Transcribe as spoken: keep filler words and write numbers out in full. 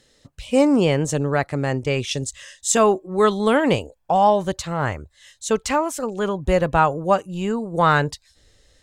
opinions and recommendations. So we're learning all the time. So tell us a little bit about what you want